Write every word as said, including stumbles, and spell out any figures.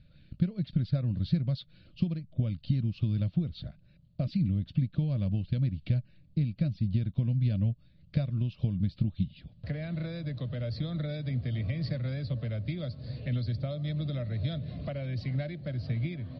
pero expresaron reservas sobre cualquier uso de la fuerza. Así lo explicó a La Voz de América el canciller colombiano Carlos Holmes Trujillo. Crean redes de cooperación, redes de inteligencia, redes operativas en los Estados miembros de la región para designar y perseguir